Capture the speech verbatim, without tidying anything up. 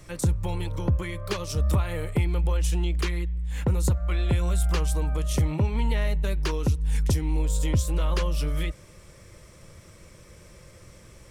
Пальцы помнят губы и кожу, твое имя больше не греет. Оно запылилось в прошлом, почему меня это гложет? К чему снишься на ложе, ведь